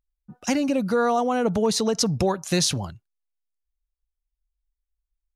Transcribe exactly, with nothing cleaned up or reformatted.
I didn't get a girl. I wanted a boy, so let's abort this one.